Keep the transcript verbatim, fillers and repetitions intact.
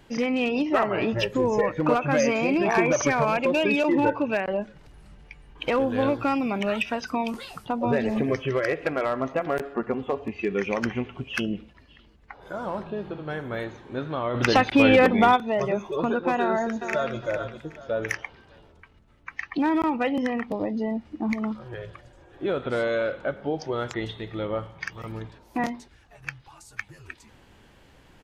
Zene aí, velho, não, e tipo, se, se coloca a Zene, aí você Oribe e eu Ruko, velho. Eu vou Rukando, mano, a gente faz como? Tá bom, Zene, se o motivo é esse, é melhor manter a Mercy, porque eu não sou suicida, eu jogo junto com o time. Ah, ok, tudo bem, mas mesmo a Orb da Discord... Só que Orbar, velho, você, quando eu quero a Orb... Vocês sabem, cara, vocês sabem. Não, não, vai dizendo, pô, vai dizendo. Não, não. Okay. E outra, é, é pouco, né, que a gente tem que levar, não é muito. É.